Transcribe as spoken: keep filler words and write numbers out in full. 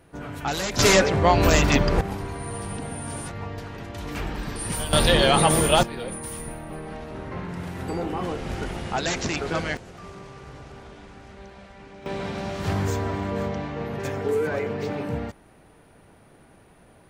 Alexei es wrong-landed. No sé, baja muy rápido, eh. Somos magos. Alexei, come here.